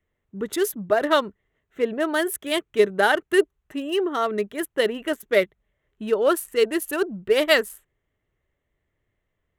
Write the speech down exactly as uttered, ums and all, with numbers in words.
بہٕ چھس برہم فلمہ منٛز کینٛہہ کردار تہٕ تھیم ہاونہٕ کس طریقس پیٹھ۔ یہ اوس سیٚد سیوٚد بے حیس۔